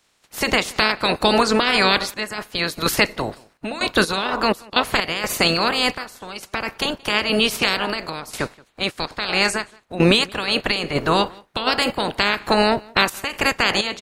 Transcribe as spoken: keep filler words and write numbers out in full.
se destacam como os maiores desafios do setor. Muitos órgãos oferecem orientações para quem quer iniciar um negócio. Em Fortaleza, o microempreendedor pode contar com a Secretaria de